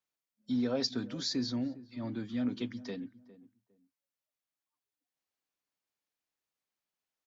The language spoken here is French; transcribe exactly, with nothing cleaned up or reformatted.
Il y reste douze saisons et en devient le capitaine.